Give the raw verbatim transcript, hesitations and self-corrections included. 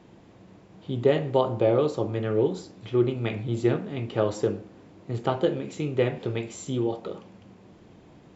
he then bought barrels of minerals including magnesium and calcium and started mixing them to make seawater